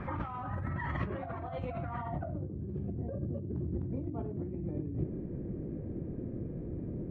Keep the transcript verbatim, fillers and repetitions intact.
Anybody freaking said it.